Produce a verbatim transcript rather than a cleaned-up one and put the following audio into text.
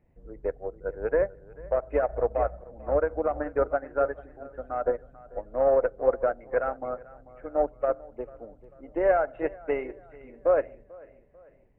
de hotărâre, va fi aprobat un nou regulament de organizare și funcționare, o nouă organigramă și un nou stat de funcție. Ideea acestei schimbări